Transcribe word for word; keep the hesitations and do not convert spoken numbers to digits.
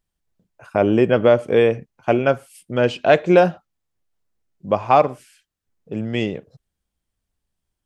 خلينا بقى في ايه، خلينا في مش أكلة بحرف الميم.